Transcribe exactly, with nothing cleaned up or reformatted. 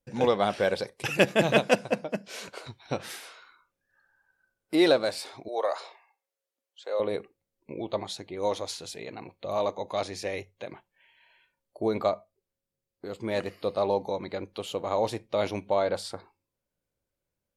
Mulla on vähän persekki. Ilves-ura. Se oli muutamassakin osassa siinä, mutta alkoi kahdeksankymmentäseitsemän. Kuinka, jos mietit tuota logoa, mikä nyt tuossa on vähän osittain sun paidassa,